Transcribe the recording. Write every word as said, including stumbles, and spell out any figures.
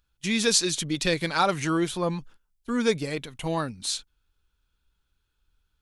Jesus is to be taken out of Jerusalem through the Gate of Thorns.